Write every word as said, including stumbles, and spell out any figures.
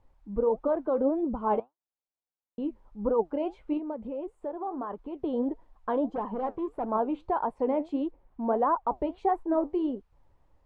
ब्रोकरकडून भाडे ब्रोकरेज फीमध्ये सर्व मार्केटिंग आणि जाहिराती समाविष्ट असण्याची मला अपेक्षाच नव्हती.